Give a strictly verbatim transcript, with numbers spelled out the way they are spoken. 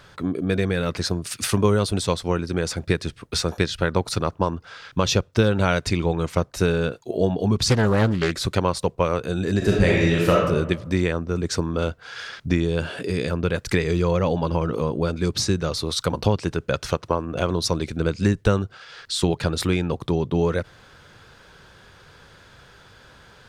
Med det menar jag att liksom, från början som du sa så var det lite mer Sankt Peters, Sankt Petersberg-paradoxen, att man, man köpte den här tillgången för att eh, om, om uppsättningen är oändlig så kan man stoppa en, en liten pengar i, för att det, det, är ändå liksom, det är ändå rätt grej att göra. Om man har en oändlig uppsida så ska man ta ett litet bett, för att man, även om sannolikheten är väldigt liten så kan det slå in, och då, då rätt